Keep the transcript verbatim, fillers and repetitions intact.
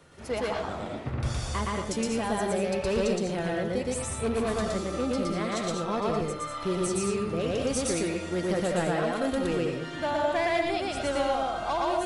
最好。At the two thousand eight Beijing Paralympics, in front of an international audience, Pin Zhu made history with her triumphant win. The Paralympics, they will always